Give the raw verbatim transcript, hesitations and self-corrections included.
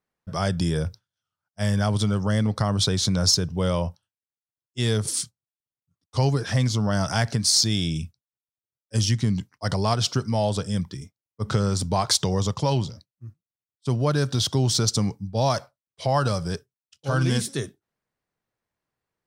idea. And I was in a random conversation. I said, well, if COVID hangs around, I can see, as you can, like a lot of strip malls are empty because box stores are closing. Mm-hmm. So what if the school system bought part of it, turned it, it